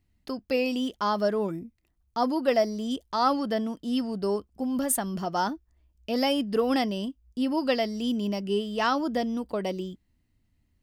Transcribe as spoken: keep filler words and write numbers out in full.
ತುಪೇಳಿ ಆವರೊಳ್ ಅವುಗಳಲ್ಲಿ ಆವುದನು ಈವುದೊ ಕುಂಭಸಂಭವಾ ಎಲೈ ದ್ರೋಣನೆ ಇವುಗಳಲ್ಲಿ ನಿನಗೆ ಯಾವುದನ್ನು ಕೊಡಲಿ?